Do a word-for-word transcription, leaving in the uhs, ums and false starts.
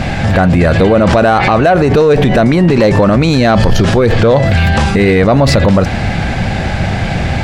candidato. Bueno, para hablar de todo esto y también de la economía, por supuesto, eh, vamos a conversar